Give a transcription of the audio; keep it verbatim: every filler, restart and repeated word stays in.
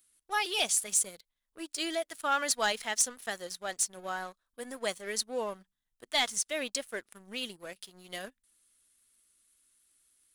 "Why, yes," they said, "we do let the farmer's wife have some feathers once in a while, when the weather is warm, but that is very different from really working, you know."